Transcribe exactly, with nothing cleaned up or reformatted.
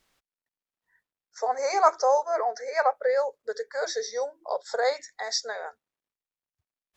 Fan heal oktober oant heal april wurdt de kursus jûn op freed en sneon.